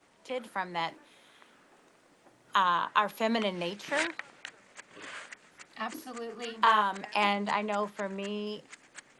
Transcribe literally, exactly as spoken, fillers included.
from that, uh, our feminine nature. Absolutely. Um, and I know for me,